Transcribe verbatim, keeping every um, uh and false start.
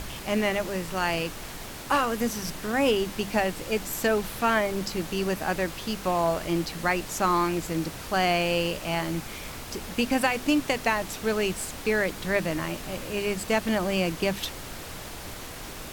And then it was like, oh, this is great because it's so fun to be with other people and to write songs and to play, and to, because I think that that's really spirit driven. I, it is definitely a gift